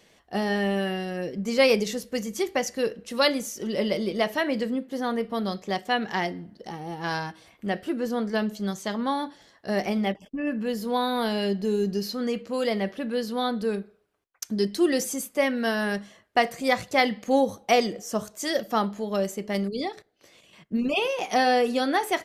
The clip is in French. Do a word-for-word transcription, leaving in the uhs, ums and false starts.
Euh, déjà, il y a des choses positives parce que, tu vois, les, la, la femme est devenue plus indépendante. La femme a, a- a- n'a plus besoin de l'homme financièrement, euh, elle n'a plus besoin euh, de, de son épaule, elle n'a plus besoin de, de tout le système euh, patriarcal pour elle sortir, enfin pour euh, s'épanouir. Mais euh, il y en a certains